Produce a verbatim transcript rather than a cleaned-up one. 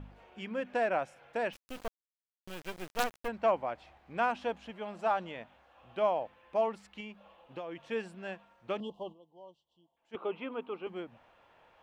I my teraz też tutaj, żeby zaakcentować nasze przywiązanie do Polski, do ojczyzny, do niepodległości. Przychodzimy tu, żeby